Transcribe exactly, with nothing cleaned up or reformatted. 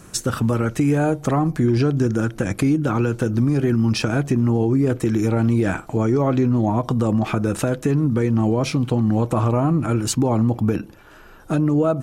استخباراتية، ترامب يجدد التأكيد على تدمير المنشآت النووية الإيرانية ويعلن عقد محادثات بين واشنطن وطهران الأسبوع المقبل. النواب